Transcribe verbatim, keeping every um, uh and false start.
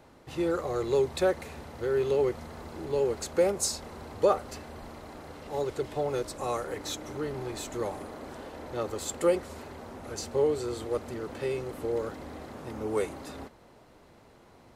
here are low tech, very low, low expense, but all the components are extremely strong. Now the strength, I suppose, is what you're paying for in the weight.